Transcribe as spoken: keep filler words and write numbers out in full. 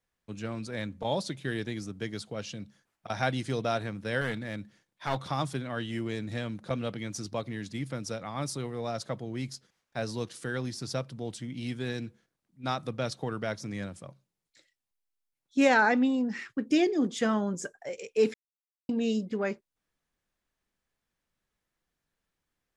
Jones and ball security, I think, is the biggest question. Uh, how do you feel about him there, and and how confident are you in him coming up against this Buccaneers defense that honestly over the last couple of weeks has looked fairly susceptible to even not the best quarterbacks in the N F L? Yeah, I mean, with Daniel Jones, if me, do I